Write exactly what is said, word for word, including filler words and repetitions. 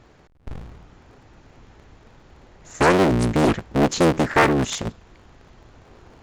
салют сбер очень ты хороший